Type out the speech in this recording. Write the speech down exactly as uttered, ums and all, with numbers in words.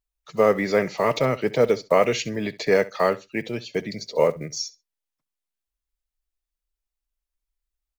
War wie sein Vater Ritter des badischen Militär-Karl-Friedrich-Verdienstordens.